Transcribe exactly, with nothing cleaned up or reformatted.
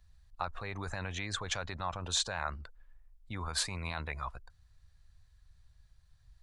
I played with energies which I did not understand. You have seen the ending of it.